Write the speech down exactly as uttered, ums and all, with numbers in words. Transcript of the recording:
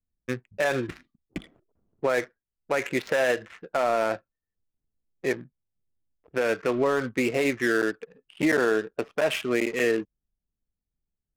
And like like you said, uh, it, the the learned behavior here especially is